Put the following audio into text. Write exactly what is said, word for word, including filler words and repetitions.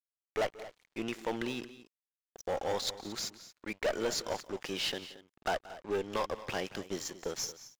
like uniformly for all schools, regardless of location, but will not apply to visitors.